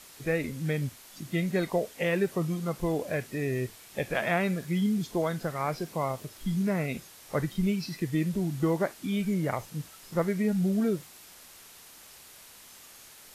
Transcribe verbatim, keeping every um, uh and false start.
i dag, men til gengæld går alle forlydender på, at, øh, at der er en rimelig stor interesse fra, fra Kina af, og det kinesiske vindue lukker ikke i aften, så der vil vi have mulighed